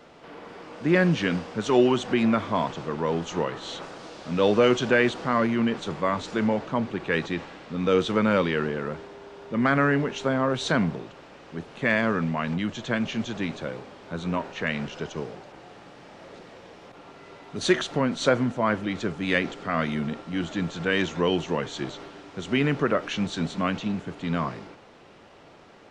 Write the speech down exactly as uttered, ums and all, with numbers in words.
The engine has always been the heart of a Rolls-Royce, and although today's power units are vastly more complicated than those of an earlier era, the manner in which they are assembled, with care and minute attention to detail, has not changed at all. The six point seven five litre V eight power unit used in today's Rolls-Royces has been in production since nineteen fifty-nine.